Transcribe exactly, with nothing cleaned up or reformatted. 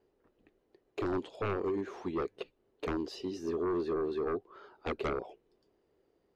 quarante-trois rue Fouillac, quarante-six, zéro zéro zéro à Cahors